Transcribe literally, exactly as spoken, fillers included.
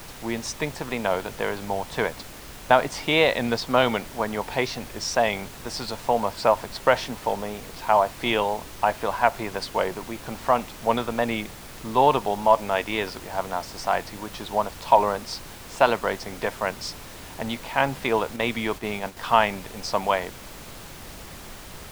we instinctively know that there is more to it. Now it's here in this moment when your patient is saying, this is a form of self-expression for me, it's how I feel, I feel happy this way, that we confront one of the many laudable modern ideas that we have in our society, which is one of tolerance, celebrating difference, and you can feel that maybe you're being unkind in some way.